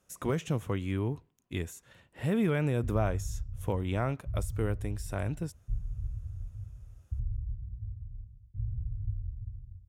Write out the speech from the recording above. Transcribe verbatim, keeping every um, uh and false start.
This question for you is, have you any advice for young aspirating scientists?